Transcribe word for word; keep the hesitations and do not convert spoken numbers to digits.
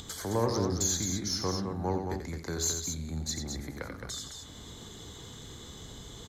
Les flors en si són molt petites i insignificants.